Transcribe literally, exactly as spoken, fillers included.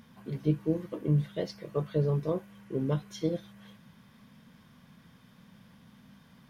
Il découvre une fresque représentant le martyre